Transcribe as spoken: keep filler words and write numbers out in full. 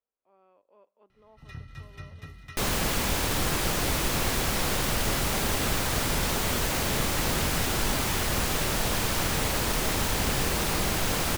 одного довкола.